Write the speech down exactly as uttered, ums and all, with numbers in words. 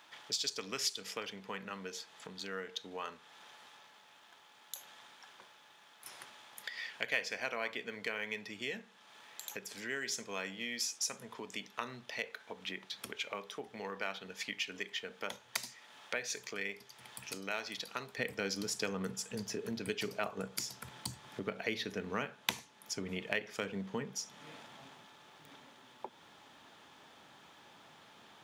It's just a list of floating point numbers from zero to one. Okay, so how do I get them going into here? It's very simple. I use something called the unpack object, which I'll talk more about in a future lecture, but basically it allows you to unpack those list elements into individual outlets. We've got eight of them, right? So we need eight floating points.